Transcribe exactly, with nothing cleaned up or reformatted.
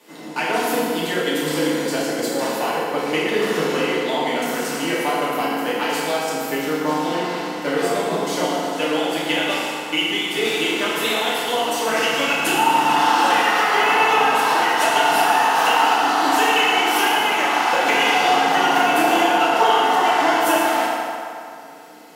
I don't think E J are interested in contesting this four on five, but maybe they can delay it long enough for it to be a five on five. If they ice blast and fissure properly, there is no hook shot. They're all together. E B D, here comes the ice blast. Ready for the die!